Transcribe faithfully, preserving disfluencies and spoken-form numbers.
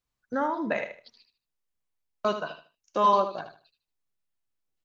No, hombre, total, total.